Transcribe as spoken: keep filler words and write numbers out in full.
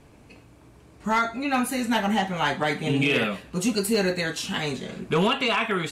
You know what I'm saying? It's not going to happen like right then and yeah. there. But you could tell that they're changing. The one thing I can